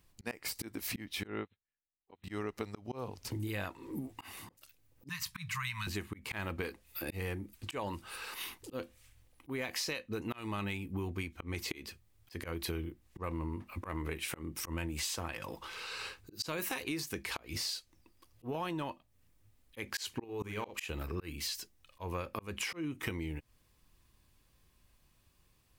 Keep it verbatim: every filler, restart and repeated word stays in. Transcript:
next to the future of, of Europe and the world. Yeah. Let's be dreamers if we can a bit. Um, John, look, we accept that no money will be permitted to go to Roman Abramovich from, from any sale. So if that is the case, why not explore the option, at least, of a of a true community?